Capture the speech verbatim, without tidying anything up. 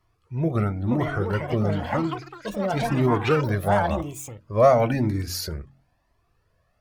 Mmugren-d Muḥend akked Mḥend i ten-yurǧan di beṛṛa, dɣa ɣlin deg-sen.